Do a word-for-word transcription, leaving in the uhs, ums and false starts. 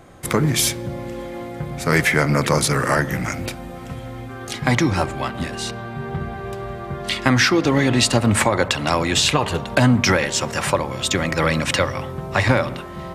Police. So if you have no other argument. I do have one, yes. I'm sure the royalists haven't forgotten how you slaughtered hundreds of their followers during the Reign of Terror. I heard.